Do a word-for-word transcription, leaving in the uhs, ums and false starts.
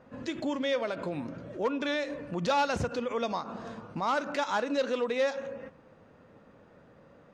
கூர்மையை வளர்க்கும். ஒன்று முஜாலசத்துல் உலமா, மார்க்க அறிஞர்களுடைய